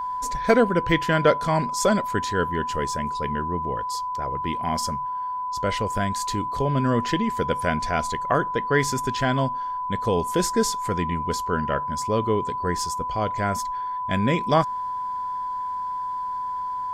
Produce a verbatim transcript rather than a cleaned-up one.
head over to patreon dot com, sign up for a tier of your choice, and claim your rewards. That would be awesome. Special thanks to Cole Monroe Chitty for the fantastic art that graces the channel, Nicole Fiskus for the new Whisper in Darkness logo that graces the podcast, and Nate Loss